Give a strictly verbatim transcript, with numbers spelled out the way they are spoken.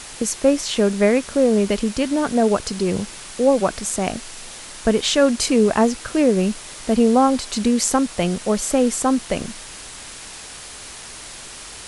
His face showed very clearly that he did not know what to do, or what to say. But it showed, too, as clearly that he longed to do something or say something.